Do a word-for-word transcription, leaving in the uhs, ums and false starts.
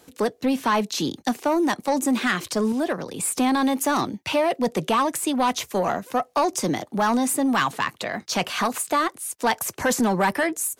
Flip three five G, a phone that folds in half to literally stand on its own. Pair it with the Galaxy Watch four for ultimate wellness and wow factor. Check health stats, flex personal records,